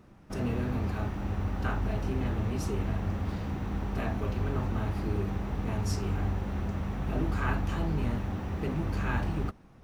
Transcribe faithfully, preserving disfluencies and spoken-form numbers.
จะในเรื่องนึงครับตราบใดที่งานมันไม่เสียแต่ผลที่มันออกมาคืองานเสียแล้วลูกค้าท่านเนี้ยเป็นลูกค้าที่อยู่